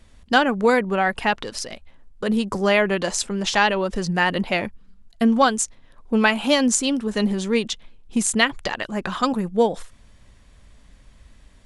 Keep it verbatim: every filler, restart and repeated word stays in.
Not a word would our captive say, but he glared at us from the shadow of his matted hair, and once, when my hand seemed within his reach, he snapped at it like a hungry wolf.